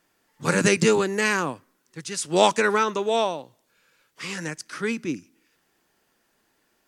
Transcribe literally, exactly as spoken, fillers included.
What are they doing now? They're just walking around the wall. Man, that's creepy.